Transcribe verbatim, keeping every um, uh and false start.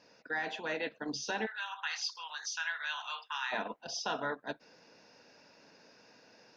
Graduated from Centerville High School in Centerville, Ohio, a suburb of